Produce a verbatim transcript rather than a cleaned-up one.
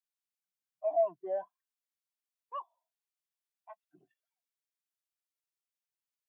Oh dear. Oh, that's good.